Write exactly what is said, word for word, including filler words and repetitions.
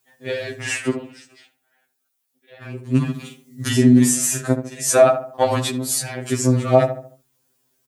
Bizim sıkıntıysa amacımız herkesin rahat